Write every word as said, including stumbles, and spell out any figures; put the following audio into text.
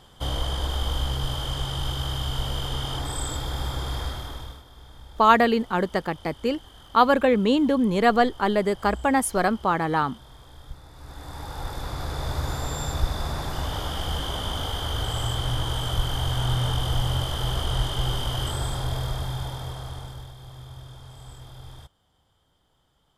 பாடலின் அடுத்த கட்டத்தில், அவர்கள் மீண்டும் நிரவல் அல்லது கற்பனஸ்வரம் பாடலாம்.